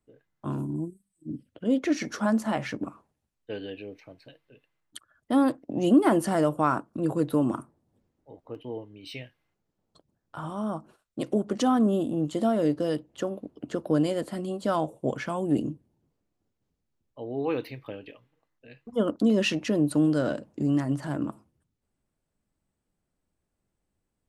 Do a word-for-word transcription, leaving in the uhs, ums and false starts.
对，嗯，所以这是川菜是吗？对对，就是川菜。对，像云南菜的话，你会做吗？我会做米线。哦，你我不知道你你知道有一个中国就国内的餐厅叫火烧云，哦，我我有听朋友讲过。对，那个那个是正宗的云南菜吗？